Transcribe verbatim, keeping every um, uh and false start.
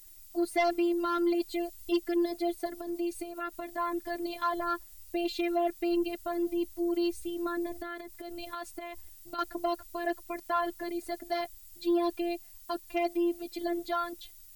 कुसै भी मामले च इक नज़र सरबंधी सेवा प्रदान करने आह्ला पेशेवर पेंगेपन दी पूरी सीमा निर्धारित करने आस्तै बक्ख बक्ख परख पड़ताल करी सकदा ऐ, जि'यां के अक्खै दी विचलन जांच।